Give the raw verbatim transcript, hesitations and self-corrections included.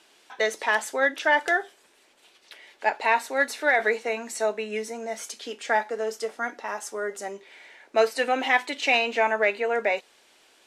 This password tracker. Got passwords for everything, so I'll be using this to keep track of those different passwords, and most of them have to change on a regular basis.